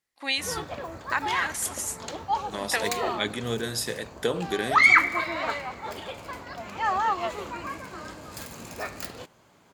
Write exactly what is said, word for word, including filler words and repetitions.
Com isso, ameaças. Nossa, a igno a Então ignorância é tão grande